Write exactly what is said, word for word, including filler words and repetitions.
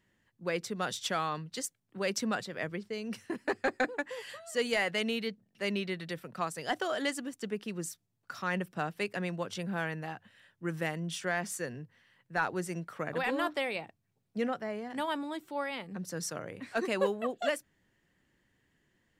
way too much charm, just way too much of everything. So yeah, they needed they needed a different casting. I thought Elizabeth Debicki was kind of perfect. I mean, watching her in that revenge dress, and that was incredible. Wait, I'm not there yet. You're not there yet? No, I'm only four in. I'm so sorry. Okay, well, we'll let's